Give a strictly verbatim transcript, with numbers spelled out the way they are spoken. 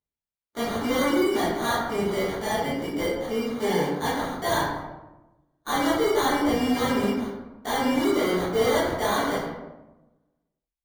The students and passengers services to serve at start. I noticed I didn't know that you didn't started.